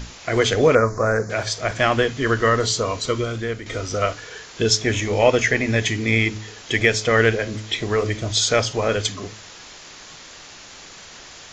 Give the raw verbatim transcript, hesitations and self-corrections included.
I wish I would have, but I, I found it regardless, so I'm so glad I did, because uh, this gives you all the training that you need to get started and to really become successful at it. It's a